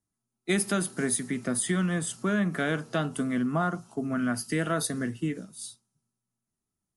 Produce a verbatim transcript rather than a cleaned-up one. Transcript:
Estas precipitaciones pueden caer tanto en el mar como en las tierras emergidas.